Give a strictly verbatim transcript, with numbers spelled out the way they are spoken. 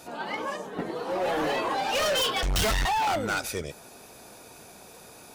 I'm not finished.